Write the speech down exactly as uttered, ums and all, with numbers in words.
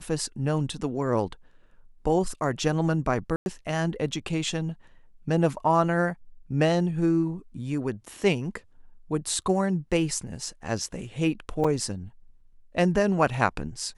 office known to the world. Both are gentlemen by birth and education, men of honor, men who, you would think, would scorn baseness as they hate poison. And then what happens?